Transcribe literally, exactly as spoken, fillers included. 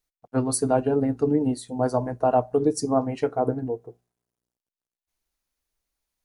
A velocidade é lenta no início, mas aumentará progressivamente a cada minuto.